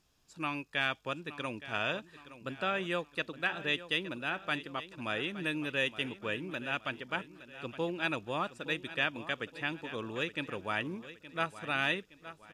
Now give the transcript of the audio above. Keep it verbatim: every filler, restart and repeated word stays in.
สนองกาปนติกรงเถอบรรทายกจะตุกดะเรจิงบรรดาปัญจบัพไหมหนึ่งเรจิงบุกเวงบรรดาปัญจบัพกำปงอนุวัตสได้ปิกาบังคับไปช่างพวกเราลุ้ยกันประวันดักสาย